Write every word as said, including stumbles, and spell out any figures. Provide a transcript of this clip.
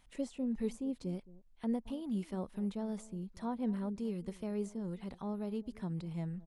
Tristram perceived it, and the pain he felt from jealousy taught him how dear the fairy's ode had already become to him.